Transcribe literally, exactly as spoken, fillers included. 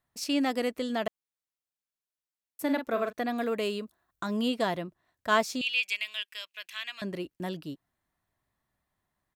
കാശീനഗരത്തിൽ നടക്കുന്ന വികസന പ്രവർത്തനങ്ങളുടെയും അംഗീകാരം കാശിയിലെ ജനങ്ങൾക്ക് പ്രധാനമന്ത്രി നൽകി.